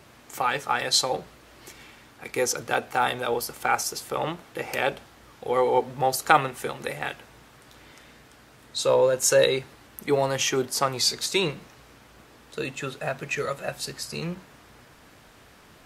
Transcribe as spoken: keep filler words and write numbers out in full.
five I S O. I guess at that time that was the fastest film they had, or, or most common film they had. So let's say you want to shoot Sony sixteen, so you choose aperture of f sixteen,